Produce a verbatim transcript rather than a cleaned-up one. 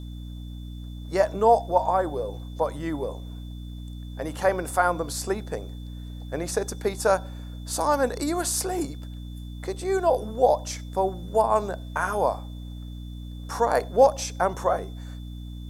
Yet not what I will, but you will. And he came and found them sleeping. And he said to Peter, Simon, are you asleep? Could you not watch for one hour? Pray, watch and pray,